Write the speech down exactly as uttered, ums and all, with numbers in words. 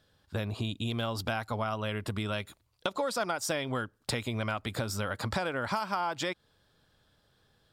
Then he emails back a while later to be like, of course, I'm not saying we're taking them out because they're a competitor. Ha ha, Jake.